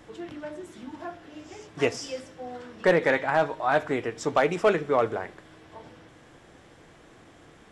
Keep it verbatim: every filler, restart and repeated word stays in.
Which are devices you have created? Yes. P S phone. Correct, correct. I have I have created. So by default it will be all blank.